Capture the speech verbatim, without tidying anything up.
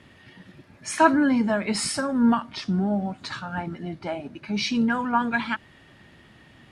Suddenly there is so much more time in a day because she no longer has